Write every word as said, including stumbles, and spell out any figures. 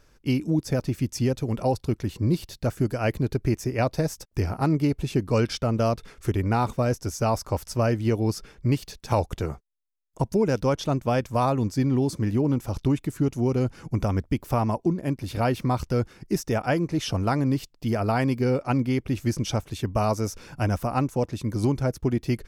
E U-zertifizierte und ausdrücklich nicht dafür geeignete P C R-Test, der angebliche Goldstandard für den Nachweis des SARS-CoV zwei Virus, nicht taugte. Obwohl er deutschlandweit wahl- und sinnlos millionenfach durchgeführt wurde und damit Big Pharma unendlich reich machte, ist er eigentlich schon lange nicht die alleinige, angeblich wissenschaftliche Basis einer verantwortlichen Gesundheitspolitik